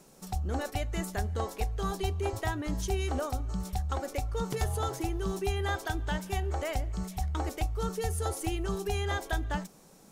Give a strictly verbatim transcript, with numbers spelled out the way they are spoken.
No me aprietes tanto que toditita me enchilo. Aunque te confieso si no hubiera tanta gente. Aunque te confieso si no hubiera tanta gente.